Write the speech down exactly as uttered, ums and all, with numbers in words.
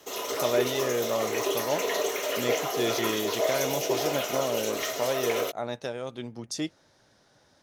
travailler, heu, dans le restaurant. Mais écoute, heu, j'ai j'ai carrément changé maintenant, heu, je travaille, heu, à l'intérieur d'une boutique.